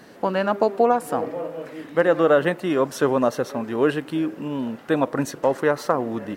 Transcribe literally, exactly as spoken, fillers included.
respondendo à população. Vereadora, a gente observou na sessão de hoje que um tema principal foi a saúde.